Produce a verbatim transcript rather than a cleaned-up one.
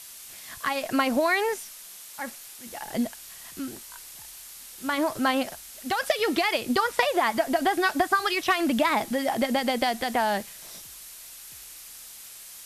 I my horns are uh, my my. Don't say you get it. Don't say that. That's not that's not what you're trying to get. The the the the the. the